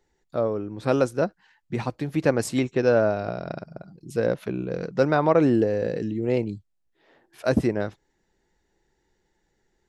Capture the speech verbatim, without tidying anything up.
او المثلث ده بيحطين فيه تماثيل كده، زي في ال... ده المعمار ال... اليوناني في اثينا.